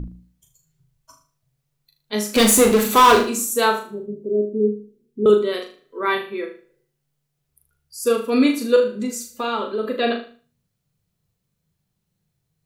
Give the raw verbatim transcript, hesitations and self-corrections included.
As you can see, the file itself has been correctly loaded right here. So for me to load this file located